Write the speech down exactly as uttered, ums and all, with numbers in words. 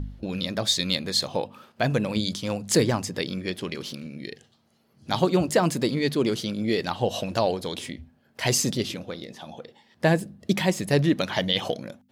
五年到十年的时候，坂本龙一已经用这样子的音乐做流行音乐，然后用这样子的音乐做流行音乐，然后红到欧洲去开世界巡回演唱会。但是一开始在日本还没红了，